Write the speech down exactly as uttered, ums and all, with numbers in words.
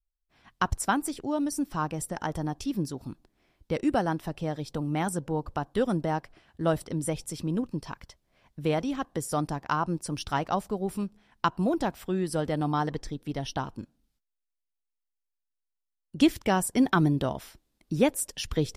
Ab zwanzig Uhr müssen Fahrgäste Alternativen suchen. Der Überlandverkehr Richtung Merseburg-Bad Dürrenberg läuft im sechzig-Minuten-Takt. Verdi hat bis Sonntagabend zum Streik aufgerufen. Ab Montag früh soll der normale Betrieb wieder starten. Giftgas in Ammendorf. Jetzt spricht